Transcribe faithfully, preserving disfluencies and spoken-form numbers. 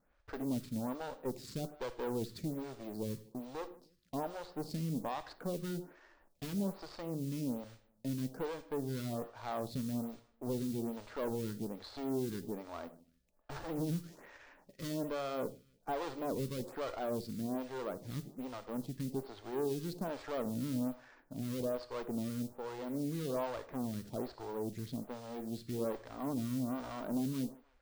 pretty much normal, except that there was two movies that looked almost the same box cover, almost the same name, and I couldn't figure out how someone wasn't getting in trouble or getting sued or getting like, I mean, and uh, I was met with like, I was a manager, like, you know, don't you think this is weird? It was just kind of shrugging, you know. And I would ask like another employee. I mean, we were all like kind of like high school age or something. I would just be like, I don't know, I don't know. And I'm like,